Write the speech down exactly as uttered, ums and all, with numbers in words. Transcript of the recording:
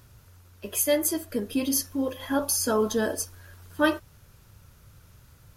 Extensive computer support helps soldiers find